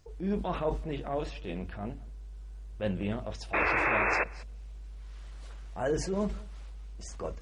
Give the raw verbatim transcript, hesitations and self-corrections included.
überhaupt nicht ausstehen kann, wenn wir aufs falsche Pferd setzen. Also ist Gott